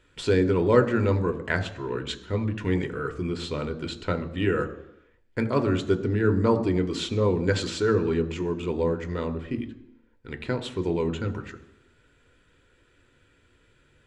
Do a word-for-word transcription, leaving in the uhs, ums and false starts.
say that a larger number of asteroids come between the Earth and the Sun at this time of year, and others that the mere melting of the snow necessarily absorbs a large amount of heat and accounts for the low temperature.